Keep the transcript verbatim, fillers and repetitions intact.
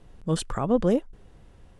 Most probably.